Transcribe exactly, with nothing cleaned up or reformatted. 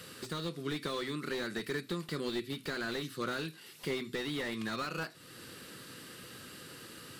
El Estado publica hoy un Real Decreto que modifica la ley foral que impedía en Navarra